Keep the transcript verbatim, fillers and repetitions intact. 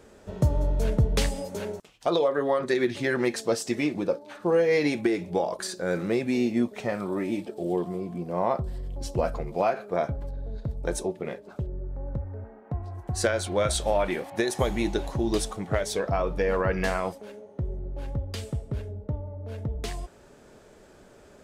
Hello everyone, David here, MixBus T V with a pretty big box, and maybe you can read or maybe not. It's black on black, but let's open it. It says Wes Audio. This might be the coolest compressor out there right now.